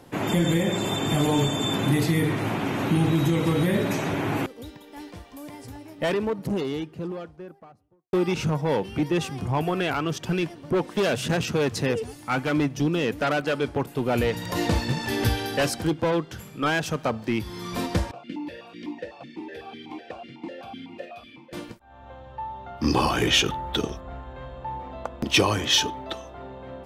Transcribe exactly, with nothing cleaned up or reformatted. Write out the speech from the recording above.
খেলবে এবং দেশের মুখ উজ্জ্বল করবে। এরই মধ্যে এই খেলোয়াড়দের পাসপোর্ট তৈরি সহ বিদেশ ভ্রমণে আনুষ্ঠানিক প্রক্রিয়া শেষ হয়েছে। আগামী জুনে তারা যাবে পর্তুগালে। ডেস্ক রিপোর্ট, নয়া শতাব্দী। ভয় সত্য, জয় সত্য।